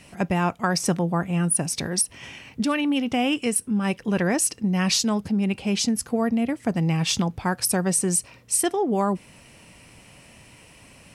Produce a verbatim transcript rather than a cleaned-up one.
about our Civil War ancestors. Joining me today is Mike Litterist, National Communications Coordinator for the National Park Service's Civil War.